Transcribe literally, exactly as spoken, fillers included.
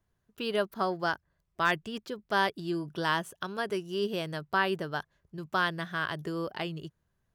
ꯄꯤꯔꯐꯥꯎꯕ party ꯆꯨꯞꯄ U glass ꯑꯃꯗꯒꯤ ꯍꯦꯟꯅ ꯄꯥꯏꯗꯕ ꯅꯨꯄꯥ ꯅꯍꯥ ꯑꯗꯨ ꯑꯩꯅ ꯏꯀꯥꯏꯖꯩ꯫